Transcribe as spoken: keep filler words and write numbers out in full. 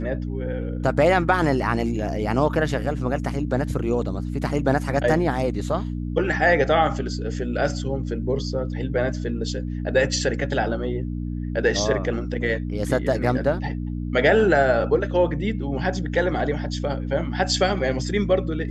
بنات و طب بعيدا بقى عن ال... عن ال... يعني هو كده شغال في مجال تحليل بيانات في الرياضه مثلا، في تحليل بيانات حاجات أيوة. تانية عادي صح؟ كل حاجه طبعا، في الس- في الاسهم، في البورصه، تحليل بيانات في الش... اداءات الشركات العالميه، اداء الشركه، اه المنتجات، هي في صدق يعني جامده. مجال، آه، بقول لك هو جديد ومحدش بيتكلم عليه، محدش فاهم فاهم محدش فاهم يعني المصريين برضو